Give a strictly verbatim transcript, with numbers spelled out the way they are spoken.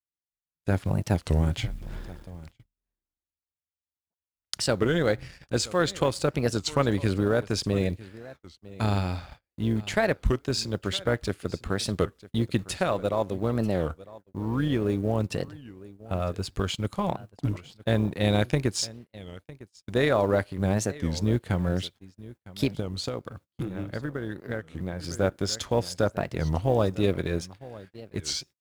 Definitely tough to watch. So, but anyway, as far as twelve stepping is, it's funny because we were at this meeting and uh, you try to put this into perspective for the person, but you could tell that all the women there really wanted uh, this person to call. And and I think it's they all recognize that these newcomers keep them sober. You know, everybody recognizes that this twelve step idea, and the whole idea of it is, it's